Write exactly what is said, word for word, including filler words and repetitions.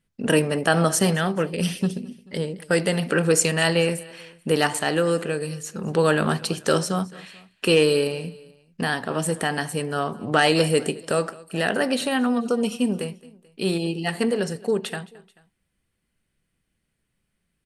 reinventándose, ¿no? Porque eh, hoy tenés profesionales de la salud, creo que es un poco lo más chistoso, que nada, capaz están haciendo bailes de TikTok y la verdad que llegan a un montón de gente y la gente los escucha.